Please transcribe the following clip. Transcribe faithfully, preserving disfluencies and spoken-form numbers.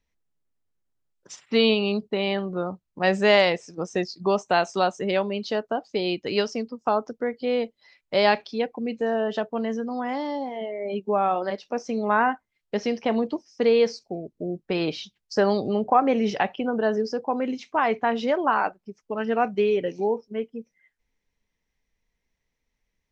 Sim, entendo. Mas é, se você gostasse lá, você realmente ia estar feita. E eu sinto falta porque é, aqui a comida japonesa não é igual, né? Tipo assim, lá eu sinto que é muito fresco o peixe. Você não, não come ele. Aqui no Brasil, você come ele, tipo, ah, tá gelado, que ficou na geladeira, gosto meio que.